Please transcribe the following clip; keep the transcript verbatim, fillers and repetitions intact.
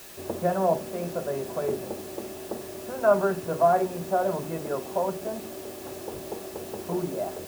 general shape of the equation. Two numbers dividing each other will give you a quotient. Booyah.